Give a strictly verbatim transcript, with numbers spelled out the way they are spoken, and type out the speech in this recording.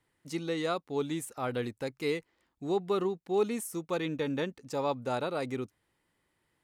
ಜಿಲ್ಲೆಯ ಪೊಲೀಸ್ ಆಡಳಿತಕ್ಕೆ ಒಬ್ಬರು ಪೊಲೀಸ್ ಸೂಪರಿಂಟೆಂಡಂಟ್ ಜವಾಬ್ದಾರರಾಗಿರು.